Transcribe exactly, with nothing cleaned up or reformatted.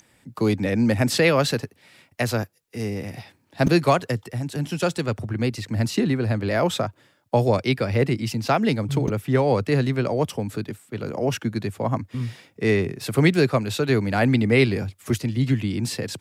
gå i den anden. Men han sagde også, at altså, øh, han ved godt, at han, han synes også, det var problematisk, men han siger alligevel, at han vil ærge sig over ikke at have det i sin samling om to mm. eller fire år. Det har alligevel overtrumfet det, eller overskygget det for ham. Mm. Øh, så for mit vedkommende, så er det jo min egen minimale og fuldstændig ligegyldige indsats